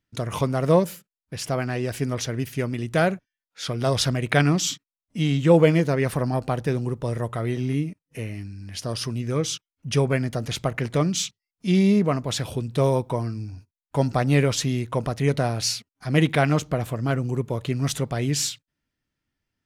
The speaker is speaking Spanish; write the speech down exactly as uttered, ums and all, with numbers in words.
Torrejón de Ardoz, estaban ahí haciendo el servicio militar, soldados americanos, y Joe Bennett había formado parte de un grupo de rockabilly en Estados Unidos, Joe Bennett and the Sparkletons, y bueno, pues se juntó con compañeros y compatriotas americanos para formar un grupo aquí en nuestro país.